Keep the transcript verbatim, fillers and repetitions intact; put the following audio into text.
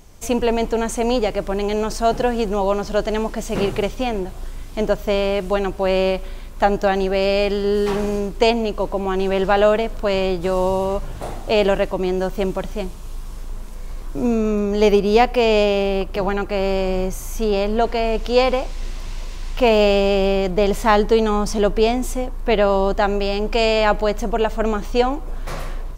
Simplemente una semilla que ponen en nosotros y luego nosotros tenemos que seguir creciendo. Entonces, bueno, pues tanto a nivel técnico como a nivel valores, pues yo eh, lo recomiendo cien por cien. Mm, le diría que, que, bueno, que si es lo que quiere, que dé el salto y no se lo piense, pero también que apueste por la formación,